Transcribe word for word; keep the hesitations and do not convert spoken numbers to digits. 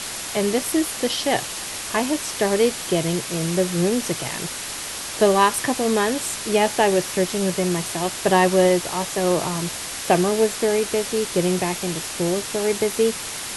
And this is the shift. I had started getting in the rooms again. The last couple months, yes, I was searching within myself, but I was also, um, summer was very busy, getting back into school was very busy.